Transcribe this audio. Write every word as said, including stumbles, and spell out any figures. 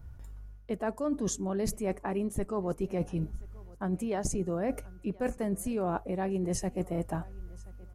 Eta kontuz molestiak arintzeko botikekin. Antiazidoek hipertentsioa eragin dezakete eta.